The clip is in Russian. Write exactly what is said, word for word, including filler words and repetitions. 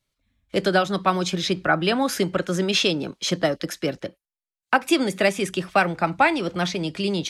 Это должно помочь решить проблему с импортозамещением, считают эксперты. Активность российских фармкомпаний в отношении клинических